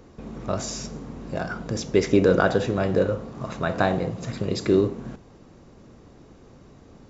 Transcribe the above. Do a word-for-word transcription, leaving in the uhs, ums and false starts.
cause ya that's basically the largest reminder of my time in secondary school